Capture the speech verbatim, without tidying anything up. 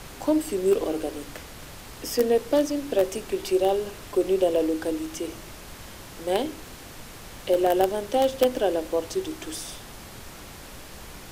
comme fumure organique. Ce n'est pas une pratique culturelle connue dans la localité, mais elle a l'avantage d'être à la portée de tous.